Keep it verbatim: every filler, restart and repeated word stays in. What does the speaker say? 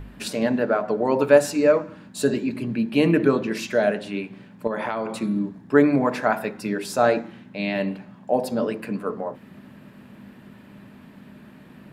understand about the world of S E O so that you can begin to build your strategy for how to bring more traffic to your site and ultimately convert more.